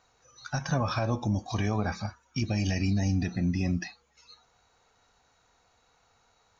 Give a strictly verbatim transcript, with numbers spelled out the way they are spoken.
Ha trabajado como coreógrafa y bailarina independiente.